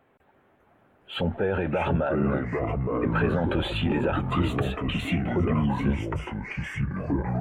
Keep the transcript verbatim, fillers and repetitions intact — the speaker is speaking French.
Son père est barman et présente aussi les artistes qui s'y produisent.